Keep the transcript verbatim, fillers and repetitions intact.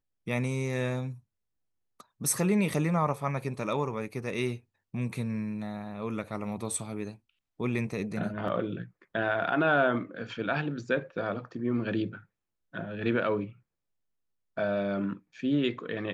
يعني آه، بس خليني خليني اعرف عنك انت الاول، وبعد كده ايه ممكن آه، اقول لك على موضوع صحابي ده. قول لي انت إيه الدنيا. أه هقول لك. أه انا في الاهل بالذات علاقتي بيهم غريبه. أه غريبه قوي. آم، في يعني